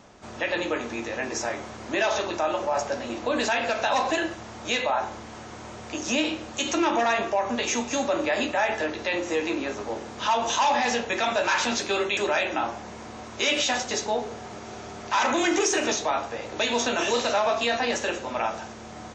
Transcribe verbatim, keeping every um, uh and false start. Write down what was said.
Late anybody be there and decide, मेरा उससे कोई ताल्लुक वास्ता नहीं है, कोई डिसाइड करता है। और फिर ये बात कि ये इतना बड़ा इंपॉर्टेंट इशू क्यों बन गया, he died ten thirteen years ago, how how has it become the national security issue right now. एक शख्स जिसको आर्गुमेंट ही सिर्फ इस बात पे है भाई वो उसने नबूवत का दावा किया था या सिर्फ गुमराह था,